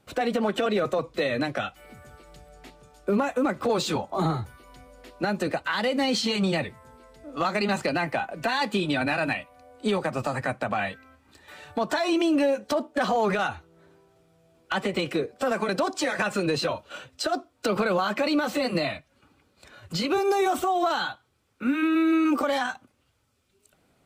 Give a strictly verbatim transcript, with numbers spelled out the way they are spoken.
二人とも距離を取って、なんか、うま、うまく攻守を、うん。なんというか、荒れない試合になる。わかりますか？なんか、ダーティーにはならない。井岡と戦った場合。もうタイミング取った方が、当てていく。ただこれどっちが勝つんでしょう？ちょっとこれわかりませんね。自分の予想は、うーん、これ、